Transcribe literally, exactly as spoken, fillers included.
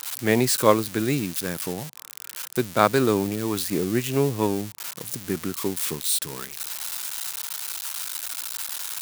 Many scholars believe, therefore, that Babylonia was the original home of the biblical flood story.